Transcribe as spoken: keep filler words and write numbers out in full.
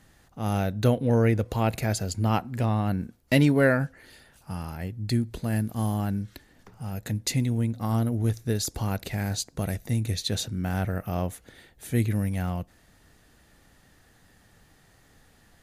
Uh, don't worry, the podcast has not gone anywhere. Uh, I do plan on uh, continuing on with this podcast, but I think it's just a matter of figuring out